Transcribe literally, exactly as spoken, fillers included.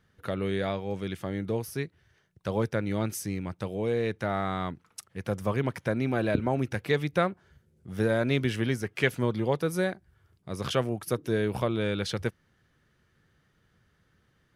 קלו יארו ולפעמים דורסי, אתה רואה את הניואנסים, אתה רואה את, ה... את הדברים הקטנים האלה, על מה הוא מתעכב איתם, ואני בשבילי זה כיף מאוד לראות את זה, אז עכשיו הוא קצת יוכל לשתף.